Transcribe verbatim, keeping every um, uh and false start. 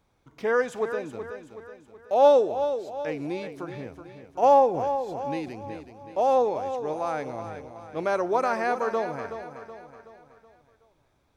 carries within them always a need for Him, always needing Him, always relying on Him, no matter what I have or don't have.